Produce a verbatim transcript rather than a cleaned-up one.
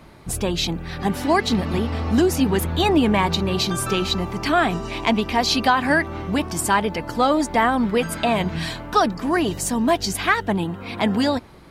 station. Unfortunately, Lucy was in the Imagination Station at the time, and because she got hurt, Wit decided to close down Wit's End. Good grief, so much is happening, and we'll